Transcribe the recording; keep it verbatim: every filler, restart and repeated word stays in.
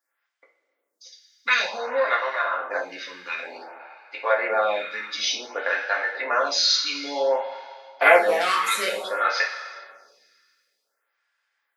Beh, Aurora non ha grandi fondali, tipo arriva a venticinque trenta metri massimo. Eh, grazie. Funziona se...